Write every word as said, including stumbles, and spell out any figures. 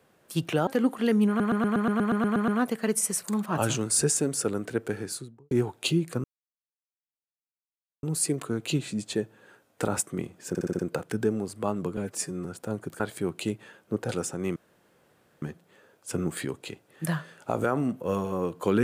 sticlă de lucrurile minunate care ți se spun în față. Ajunsesem să-L întreb pe Iisus, bă, e ok, că nu simt că e ok, și zice, trust me, sunt atât de mulți bani băgați în ăsta încât ar fi ok, nu te-ar lăsa nimeni să nu fie ok. Da. Aveam uh, colegi